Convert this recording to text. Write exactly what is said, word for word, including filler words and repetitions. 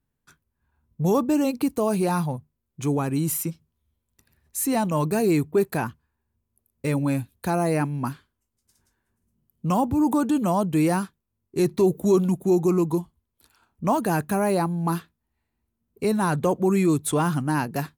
Ma obere nkịta ọhịa ahụ jụwara isi, sị ya na ọ gaghị ekwe ka enwe kara ya mma, na ọ bụrụgodu na ọdụ ya etokwuo nnukwu ogologo, na ọ ga-akara ya mma ị na-adọkpụrụ ya otu ahụ na-aga